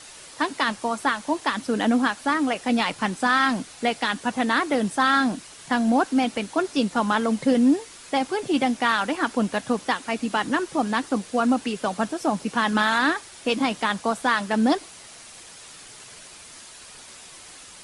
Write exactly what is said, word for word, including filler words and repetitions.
ทั้งการก่อสร้างโครงการศูนย์อนุรักษ์ช้างและขยายพันธุ์ช้างและการพัฒนาเดินช้างทั้งหมดแม้นเป็นคนจีนเข้ามาลงทุนแต่พื้นที่ดังกล่าวได้รับผลกระทบจากภัยพิบัติน้ำท่วมหนักสมควรเมื่อปีสองพันสิบสองที่ผ่านมาเฮ็ดให้การก่อสร้างดำเนิน